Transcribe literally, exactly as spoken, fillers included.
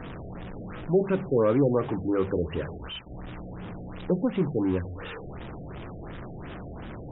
Mozart todavía no ha cumplido trece años. Esta sinfonía